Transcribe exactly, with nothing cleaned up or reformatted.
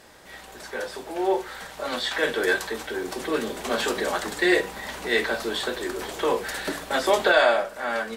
ですからそこをあのしっかりとやっていくということに、まあ、焦点を当てて、えー、活動したということと、まあ、その他に